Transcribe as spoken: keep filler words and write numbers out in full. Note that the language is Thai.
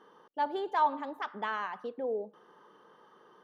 แล้วพี่จองทั้งสัปดาห์คิดดู